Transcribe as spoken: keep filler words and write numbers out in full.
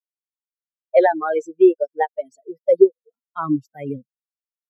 Elämä olisi viikot läpeensä yhtä juhlaa aamusta iltaan.